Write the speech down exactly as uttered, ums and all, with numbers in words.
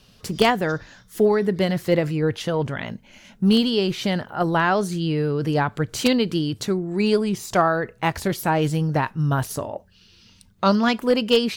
together for the benefit of your children. Mediation allows you the opportunity to really start exercising that muscle. Unlike litigation,